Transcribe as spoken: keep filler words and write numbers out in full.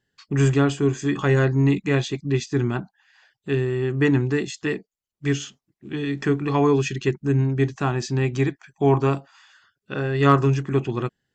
Rüzgar sörfü hayalini gerçekleştirmen. Eee, benim de işte bir eee, köklü havayolu şirketlerinin bir tanesine girip orada eee, yardımcı pilot olarak